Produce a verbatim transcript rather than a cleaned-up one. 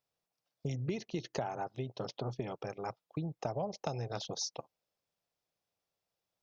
Il Birkirkara ha vinto il trofeo per la quinta volta nella sua storia.